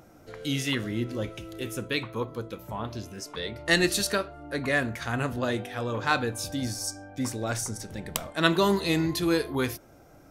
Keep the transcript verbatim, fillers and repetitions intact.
easy read. Like, it's a big book, but the font is this big. And it's just got, again, kind of like Hello Habits, these these lessons to think about. And I'm going into it with